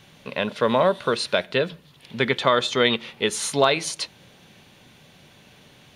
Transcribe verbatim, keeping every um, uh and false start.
And from our perspective, the guitar string is sliced